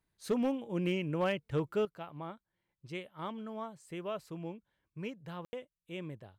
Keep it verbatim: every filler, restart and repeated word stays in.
ᱥᱩᱢᱩᱝ ᱩᱱᱤ ᱱᱚᱣᱟᱭ ᱴᱷᱟᱹᱣᱠᱟᱹ ᱠᱟᱜ ᱢᱟ ᱡᱮ ᱟᱢ ᱱᱚᱣᱟ ᱥᱮᱣᱟ ᱥᱩᱢᱩᱝ ᱢᱤᱫ ᱫᱷᱟᱣ ᱮ ᱮᱢ ᱮᱫᱟ ᱾